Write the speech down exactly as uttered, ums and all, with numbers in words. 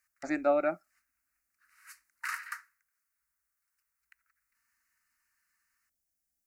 haciendo ahora.